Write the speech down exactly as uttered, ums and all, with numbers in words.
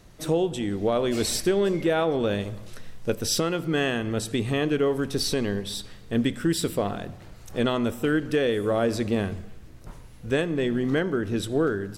told you while he was still in Galilee that the Son of Man must be handed over to sinners and be crucified, and on the third day rise again." Then they remembered his words